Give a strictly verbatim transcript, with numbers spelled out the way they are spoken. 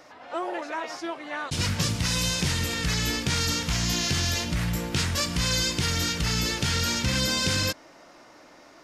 On lâche rien.